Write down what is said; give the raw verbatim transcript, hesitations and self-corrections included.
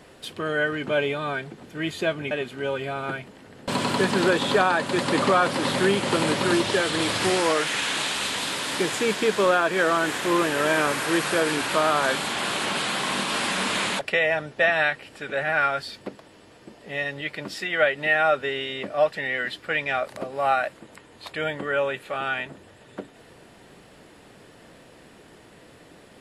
Spur everybody on. three seventy is really high. This is a shot just across the street from the three seventy-four. You can see people out here aren't fooling around. three seventy-five. Okay, I'm back to the house, and you can see right now the alternator is putting out a lot. It's doing really fine.